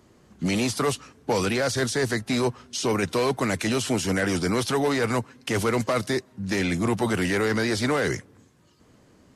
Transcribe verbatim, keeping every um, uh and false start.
Ministros, podría hacerse efectivo, sobre todo con aquellos funcionarios de nuestro gobierno que fueron parte del grupo guerrillero eme diecinueve.